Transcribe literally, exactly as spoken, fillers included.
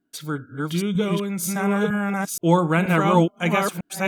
for do go in center or Ren Row, I guess.